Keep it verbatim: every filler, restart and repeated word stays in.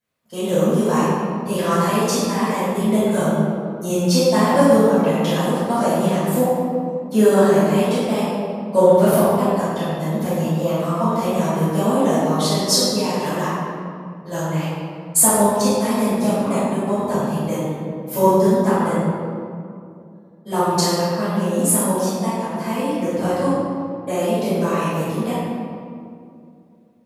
Kỹ lưỡng như vậy thì họ thấy chiếc lá đang tiến đến gần. Nhìn chiếc lá với gương mặt rạng rỡ có vẻ như hạnh phúc, chưa hề thấy trước đây. Cùng với phong cách tập trầm tĩnh và nhẹ nhàng, họ không thể nào từ chối lời mạo sinh xuất gia trở lại. Lần này, sau bốn chiếc lá nhanh chóng đạt được bốn tầng thiền định, vô tướng tâm định. Lòng tràn ngập hoan hỷ sau bốn chiếc lá cảm thấy được thôi thúc để trình bày về chiến đắc.